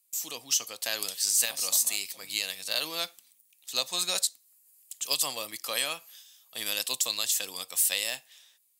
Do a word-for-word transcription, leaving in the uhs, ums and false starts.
fura húsokat árulnak, ez a zebra steak, meg ilyeneket árulnak, és lapozgatsz, és ott van valami kaja, ami mellett ott van Nagyferónak a feje,